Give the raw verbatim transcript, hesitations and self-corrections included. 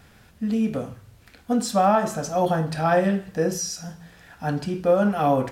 Liebe. Und zwar ist das auch ein Teil des Anti-Burnout